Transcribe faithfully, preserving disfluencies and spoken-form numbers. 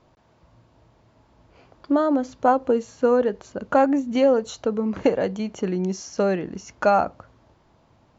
мама с папой ссорятся как сделать чтобы мои родители не ссорились как